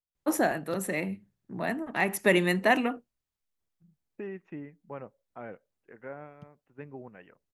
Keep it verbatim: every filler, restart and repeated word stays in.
O sea, entonces, bueno, a experimentarlo. Sí, sí. Bueno, a ver, acá te tengo una yo.